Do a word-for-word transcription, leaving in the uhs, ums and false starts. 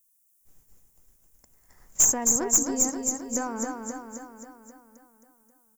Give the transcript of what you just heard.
Салют, Сбер, да.